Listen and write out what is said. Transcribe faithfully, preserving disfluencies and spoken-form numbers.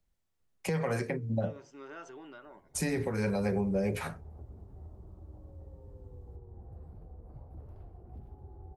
Que me parece que en No, la- es- no es la segunda, ¿no? sí, por eso en la segunda, epa.